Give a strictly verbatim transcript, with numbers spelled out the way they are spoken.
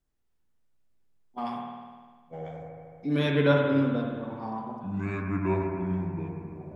हाँ, मैं भी डर नहीं डर रहा हूँ, हाँ। मैं भी डर नहीं डर